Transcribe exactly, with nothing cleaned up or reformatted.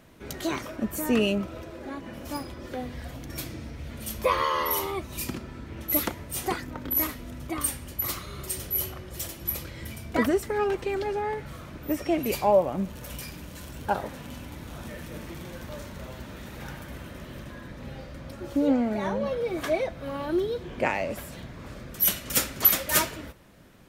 Let's see. Is this where all the cameras are? This can't be all of them. Oh. Hmm. That one is it, Mommy? Guys.